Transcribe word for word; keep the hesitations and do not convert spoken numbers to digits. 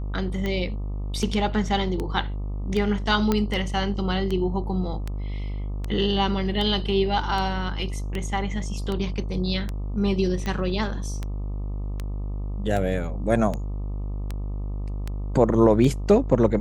antes de siquiera pensar en dibujar. Yo no estaba muy interesada en tomar el dibujo como la manera en la que iba a expresar esas historias que tenía medio desarrolladas. Ya veo. Bueno, por lo visto, por lo que